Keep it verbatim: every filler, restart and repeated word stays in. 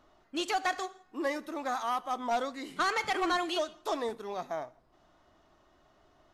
नीचे उतर तू। नहीं उतरूंगा। आप आप मारोगी? हाँ मैं तेरे को मारूंगी। तो, तो नहीं उतरूंगा। हाँ